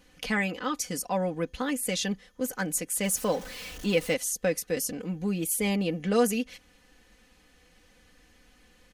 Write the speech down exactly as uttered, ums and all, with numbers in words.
carrying out his oral reply session was unsuccessful. E F F spokesperson Mbuyiseni Ndlozi